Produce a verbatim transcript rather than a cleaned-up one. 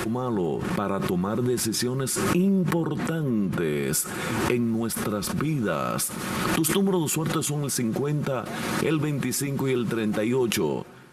malo para tomar decisiones importantes en nuestras vidas. Tus números de suerte son el cincuenta, el veinticinco y el treinta y ocho.